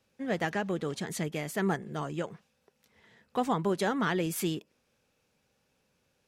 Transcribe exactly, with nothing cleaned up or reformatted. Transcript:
為大家報道詳細嘅新聞內容。國防部長馬里士